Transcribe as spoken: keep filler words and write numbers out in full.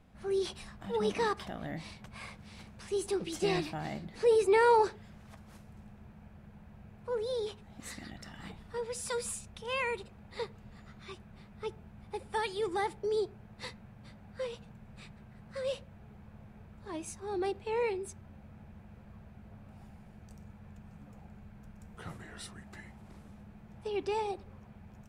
Lee, wake up. Kill her. Please don't I'm be terrified. dead. Please, no. Lee. He's gonna die. I was so scared. I, I, I thought you left me. I, I, I saw my parents. Come here, sweet pea. They're dead.